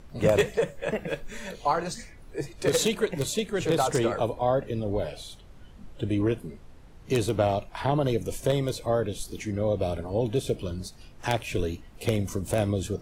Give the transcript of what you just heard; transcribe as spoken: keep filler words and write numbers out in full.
Get it? Artists. The secret, the secret history of art in the West to be written is about how many of the famous artists that you know about in all disciplines actually came from families with